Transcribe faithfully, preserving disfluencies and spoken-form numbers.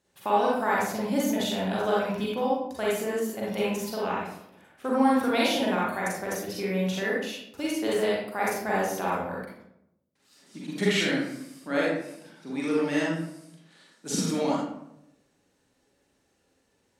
Follow Christ in his mission of loving people, places, and things to life. For more information about Christ Presbyterian Church, please visit christ pres dot org. You can picture him, right? The wee little man. This is the one.